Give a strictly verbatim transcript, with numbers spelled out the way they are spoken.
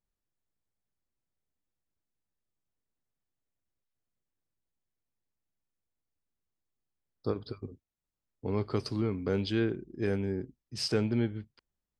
Tabii tabii. Ona katılıyorum. Bence yani istendi mi bir